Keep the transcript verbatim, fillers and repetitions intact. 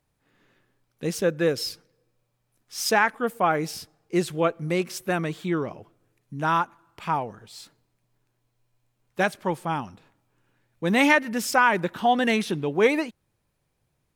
They said this: sacrifice is what makes them a hero, not powers. That's profound. When they had to decide the culmination, the way that